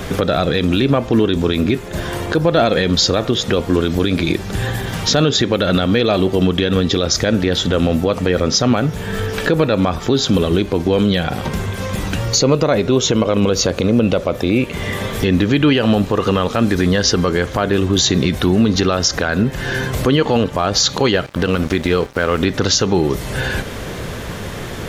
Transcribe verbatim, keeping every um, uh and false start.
kepada R M lima puluh ribu ringgit, kepada R M seratus dua puluh ribu ringgit. Sanusi pada enam Mei lalu kemudian menjelaskan dia sudah membuat bayaran saman kepada Mahfuz melalui peguamnya. Sementara itu, Semakan Malaysia kini mendapati individu yang memperkenalkan dirinya sebagai Fadil Husin itu menjelaskan penyokong PAS koyak dengan video parodi tersebut.